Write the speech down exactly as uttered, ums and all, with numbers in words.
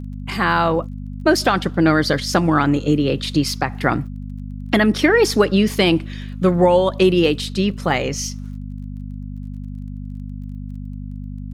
how most entrepreneurs are somewhere on the A D H D spectrum. And I'm curious what you think the role A D H D plays